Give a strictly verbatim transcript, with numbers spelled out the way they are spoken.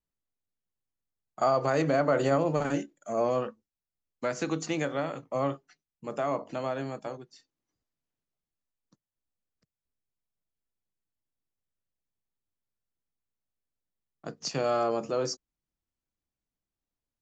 आ, भाई मैं बढ़िया हूँ भाई। और वैसे कुछ नहीं कर रहा। और बताओ, अपना बारे में बताओ कुछ। अच्छा। मतलब इस